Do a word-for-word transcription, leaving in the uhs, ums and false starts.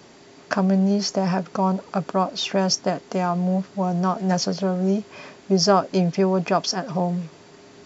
companies that have gone abroad stress that their move will not necessarily result in fewer jobs at home